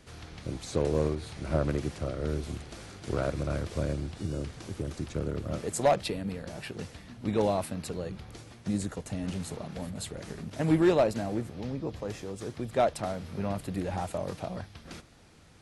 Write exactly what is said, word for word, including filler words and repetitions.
and solos and harmony guitars, and where Adam and I are playing, you know, against each other a lot. It's a lot jammier, actually. We go off into like musical tangents a lot more on this record, and we realize now we've, when we go play shows, like we've got time. We don't have to do the half-hour power.